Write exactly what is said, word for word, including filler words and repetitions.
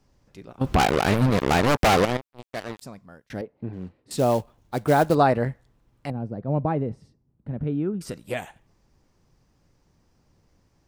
dude, I'll buy a lighter. I need a lighter. I'll buy a lighter. You sound like merch, right? Mm-hmm. So I grabbed the lighter, and I was like, I want to buy this. Can I pay you? He said, yeah.